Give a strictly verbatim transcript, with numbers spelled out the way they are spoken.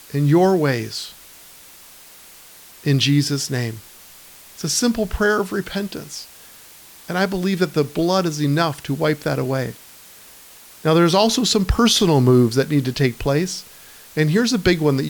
in your ways. In Jesus' name. It's a simple prayer of repentance. And I believe that the blood is enough to wipe that away. Now, there's also some personal moves that need to take place. And here's a big one that